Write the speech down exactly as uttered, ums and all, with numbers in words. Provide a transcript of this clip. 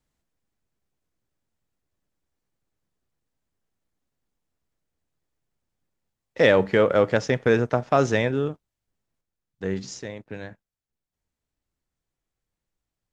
É, é o que, eu- é o que essa empresa tá fazendo desde sempre, né?